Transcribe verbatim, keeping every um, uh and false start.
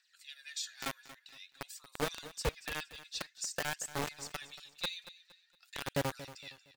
If you have an extra hour in your day, go for a run, take a nap, maybe check the stats, the latest my V game. I've got a better idea.